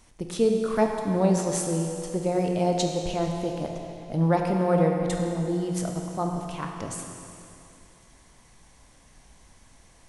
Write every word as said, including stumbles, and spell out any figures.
The kid crept noiselessly to the very edge of the pear thicket and reconnoitered between the leaves of a clump of cactus.